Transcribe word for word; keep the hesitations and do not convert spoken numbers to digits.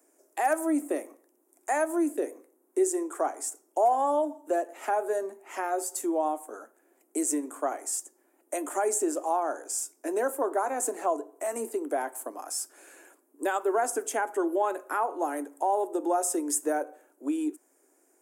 Everything, everything is in Christ. All that heaven has to offer is in Christ. And Christ is ours. And therefore, God hasn't held anything back from us. Now, the rest of chapter one outlined all of the blessings that we